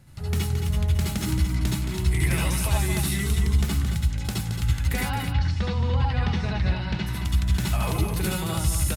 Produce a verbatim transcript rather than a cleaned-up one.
как сто блоков закат, а утром остается.